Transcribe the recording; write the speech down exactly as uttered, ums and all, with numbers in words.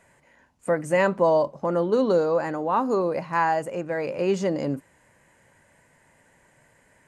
For example, Honolulu and Oahu has a very Asian influence.